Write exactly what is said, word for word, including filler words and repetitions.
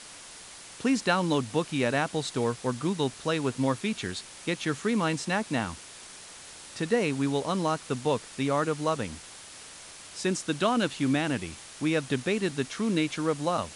Please download Bookey at Apple Store or Google Play with more features. Get your free mind snack now. Today we will unlock the book, The Art of Loving. Since the dawn of humanity, we have debated the true nature of love.